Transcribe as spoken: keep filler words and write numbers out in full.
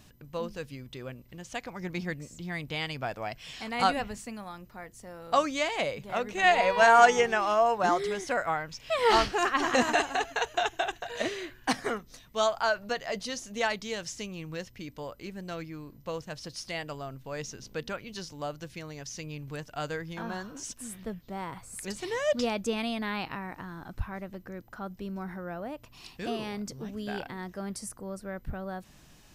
both of you do. And in a second, we're going to be hear- hearing Danny, by the way. And I uh, do have a sing-along part, so... Oh, yay. Okay. Yay. Well, you know, oh, well, twist our arms. Um, well, uh, but uh, just the idea of singing with people, even though you both have such standalone voices, but don't you just love the feeling of singing with other humans? Oh, it's the best. Isn't it? Yeah, Danny and I are uh, a part of a group called Be More Heroic, Ooh, and like we uh, go into schools. We're a pro-love